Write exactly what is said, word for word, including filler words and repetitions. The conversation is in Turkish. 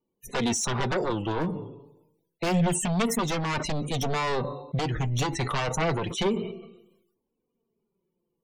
Feli sahabe olduğu, ehl-i sünnet ve cemaatin icmağı bir hüccet-i kâtâdır ki,